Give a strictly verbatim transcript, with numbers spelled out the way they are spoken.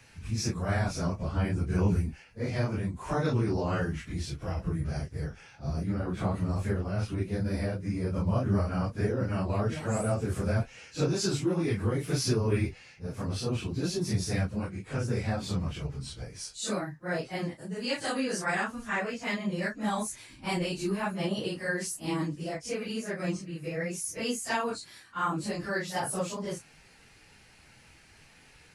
piece of grass out behind the building. They have an incredibly large piece of property back there. Uh, you and I were talking off air last weekend. They had the uh, the mud run out there, and a large yes. crowd out there for that. So this is really a great facility uh, from a social distancing standpoint because they have so much open space. Sure, right. And the V F W is right off of Highway ten in New York Mills, and they do have many acres, and the activities are going to be very spaced out um, to encourage that social distancing.